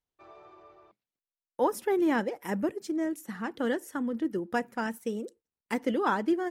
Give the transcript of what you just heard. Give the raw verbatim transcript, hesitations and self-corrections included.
ඕස්ට්‍රේලියාවේ ඇබොරිජිනල් සහ ටොරස් සමුද්‍ර දූපත්වාසීන් ඇතුළු ආදිවාසී